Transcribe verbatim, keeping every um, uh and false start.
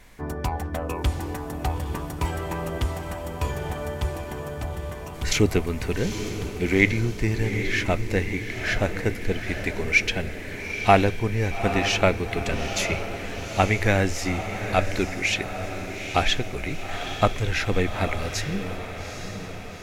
শ্রোতা বন্ধুরা, রেডিও তেহরানের সাপ্তাহিক সাক্ষাৎকার ভিত্তিক অনুষ্ঠান আলাপনে আপনাদের স্বাগত জানাচ্ছি। আমি কাজী আব্দুর রশিদ। আশা করি আপনারা সবাই ভালো আছেন।